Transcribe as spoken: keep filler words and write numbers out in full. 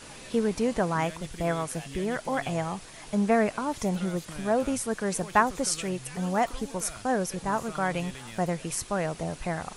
He would do the like with barrels of beer or ale, and very often he would throw these liquors about the streets and wet people's clothes without regarding whether he spoiled their apparel.